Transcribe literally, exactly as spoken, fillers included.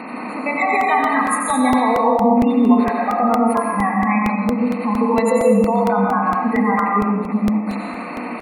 คือเป็นแค่เพียงการถามซึ่งตอนนี้เราดูไม่อยู่ค่ะแต่ว่าตอนเราประสานงานให้ทางผู้ที่ทางผู้บริหารก็กำลังพิจารณาอยู่